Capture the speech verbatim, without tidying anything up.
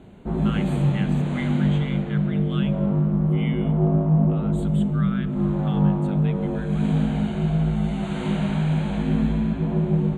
Nice, yes, we appreciate every like, view, uh, subscribe, comment, so thank you very much.